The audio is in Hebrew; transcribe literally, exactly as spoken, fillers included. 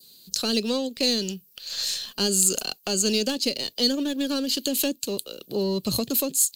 צריכה לגמור, כן. אז, אז אני יודעת שאין הרבה גמירה משותפת, או, או פחות נפוץ.